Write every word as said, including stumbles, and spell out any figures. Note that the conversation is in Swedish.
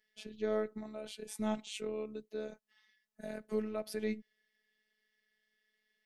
sig jerk, man lär sig snatch och lite eh, pull-ups i rygg.